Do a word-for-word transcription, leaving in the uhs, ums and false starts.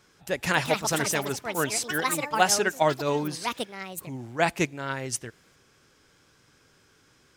that kind of help us understand what is poor in spirit. Blessed are those who recognize their